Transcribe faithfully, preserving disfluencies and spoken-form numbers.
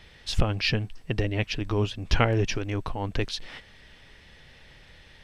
function, and then it actually goes entirely to a new context.